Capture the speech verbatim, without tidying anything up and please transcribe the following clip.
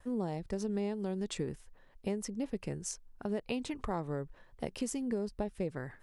in life does a man learn the truth and significance of that ancient proverb that kissing goes by favor.